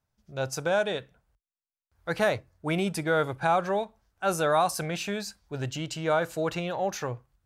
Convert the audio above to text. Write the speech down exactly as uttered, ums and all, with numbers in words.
That's about it. Okay, we need to go over power draw, as there are some issues with the G T I fourteen Ultra.